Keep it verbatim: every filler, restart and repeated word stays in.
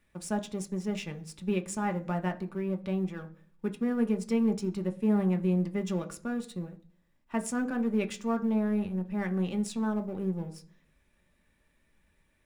of such dispositions to be excited by that degree of danger which merely gives dignity to the feeling of the individual exposed to it, had sunk under the extraordinary and apparently insurmountable evils